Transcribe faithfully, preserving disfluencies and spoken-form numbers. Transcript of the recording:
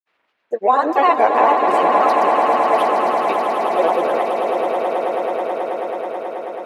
The one time